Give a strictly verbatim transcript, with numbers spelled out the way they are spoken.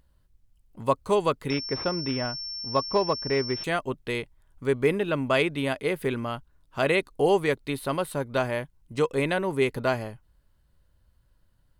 ਵੱਖੋ ਵੱਖਰੀ ਕਿਸਮ ਦੀਆਂ ਵੱਖੋ ਵੱਖਰੇ ਵਿਸ਼ਿਆਂ ਉੱਤੇ ਵਿਭਿੰਨ ਲੰਬਾਈ ਦੀਆਂ ਇਹ ਫਿਲਮਾਂ ਹਰੇਕ ਉਹ ਵਿਅਕਤੀ ਸਮਝ ਸਕਦਾ ਹੈ ਜੋ ਇਨ੍ਹਾਂ ਨੂੰ ਵੇਖਦਾ ਹੈ।